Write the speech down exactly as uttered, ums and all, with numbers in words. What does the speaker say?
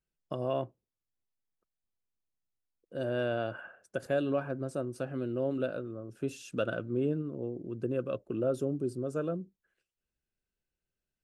اه. آه، تخيل الواحد مثلا صاحي من النوم لقى إن مفيش بني آدمين و- والدنيا بقى كلها زومبيز مثلا.